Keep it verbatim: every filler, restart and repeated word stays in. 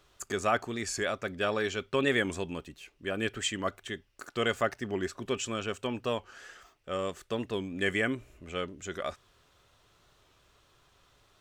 zákulisie a tak ďalej, že to neviem zhodnotiť. Ja netuším, ak, či, ktoré fakty boli skutočné, že v tomto, v tomto neviem, že, že